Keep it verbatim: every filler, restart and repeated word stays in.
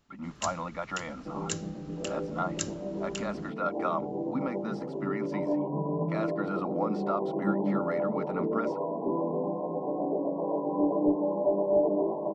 and you finally got your hands on. That's nice. At Caskers dot com, we make this experience easy. Caskers is a one-stop spirit curator with an impressive...